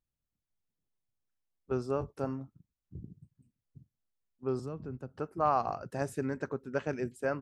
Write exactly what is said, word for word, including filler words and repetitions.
بالظبط انا بالظبط انت بتطلع تحس ان انت كنت داخل انسان